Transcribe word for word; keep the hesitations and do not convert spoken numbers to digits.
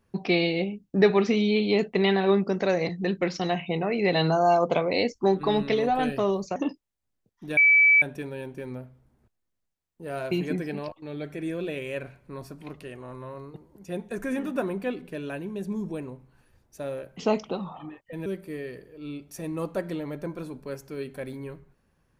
que de por sí ya tenían algo en contra de- del personaje, ¿no? Y de la nada otra vez, como, como que Mm, le ok. daban todo, ¿sabes? Ya entiendo, ya entiendo. Ya, Sí, sí, fíjate que sí. no, no lo he querido leer, no sé por qué, no, no. sien- Es que siento también que el, que el anime es muy bueno. O sea, Exacto. en, en el de que el- se nota que le meten presupuesto y cariño.